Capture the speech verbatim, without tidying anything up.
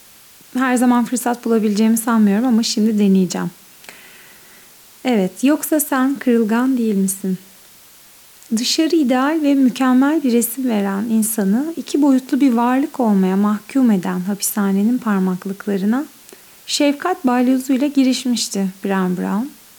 Her zaman fırsat bulabileceğimi sanmıyorum ama şimdi deneyeceğim. Evet, yoksa sen kırılgan değil misin? Dışarı ideal ve mükemmel bir resim veren insanı iki boyutlu bir varlık olmaya mahkum eden hapishanenin parmaklıklarına şefkat balyozuyla girişmişti Brené Brown.